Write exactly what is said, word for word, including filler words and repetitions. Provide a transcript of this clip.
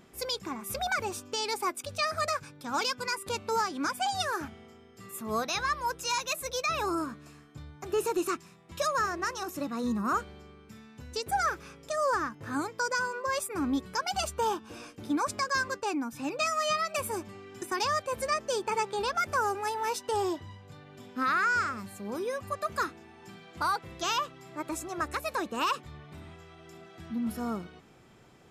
隅から隅まで知っているさつきちゃんほど強力な助っ人はいませんよ。それは持ち上げすぎだよ。でさでさ、今日は何をすればいいの？実は今日はカウントダウンボイスのみっかめでして、木下玩具店の宣伝をやるんです。それを手伝っていただければと思いまして。ああ、そういうことか。オッケー、私に任せといて。でもさ、